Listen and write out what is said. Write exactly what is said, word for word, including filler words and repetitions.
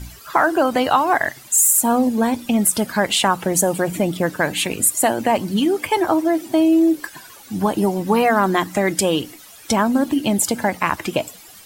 cargo they are. So let Instacart shoppers overthink your groceries so that you can overthink what you'll wear on that third date. Download the Instacart app to get